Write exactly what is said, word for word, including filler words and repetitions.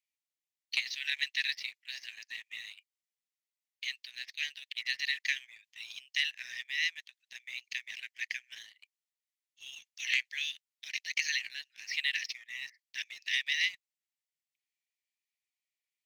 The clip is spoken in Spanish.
que solamente recibe procesadores de A M D. Entonces cuando quise hacer el cambio de Intel a A M D me tocó también cambiar la placa madre. Y por ejemplo, ahorita que salieron las nuevas generaciones también de A M D,